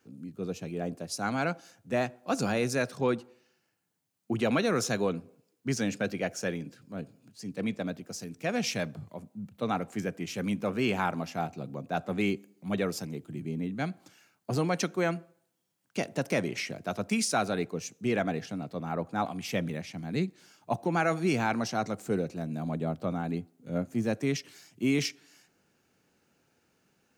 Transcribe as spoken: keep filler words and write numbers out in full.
gazdasági irányítás számára, de az a helyzet, hogy ugye Magyarországon bizonyos metrikák szerint, vagy szinte minden metrika szerint kevesebb a tanárok fizetése, mint a vé hármas átlagban, tehát a, v, a Magyarország nélküli vé négyben, azonban csak olyan, tehát kevéssel. Tehát ha tíz százalékos béremelés lenne a tanároknál, ami semmire sem elég, akkor már a vé hármas átlag fölött lenne a magyar tanári fizetés, és